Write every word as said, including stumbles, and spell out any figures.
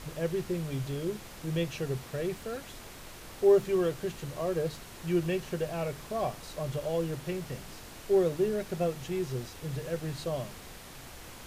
everything we do, we make sure to pray first. Or if you were a Christian artist, you would make sure to add a cross onto all your paintings, or a lyric about Jesus into every song.